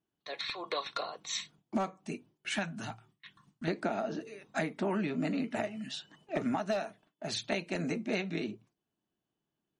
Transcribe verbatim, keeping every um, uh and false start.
that food of God's. Bhakti, Shraddha. Because I told you many times, a mother has taken the baby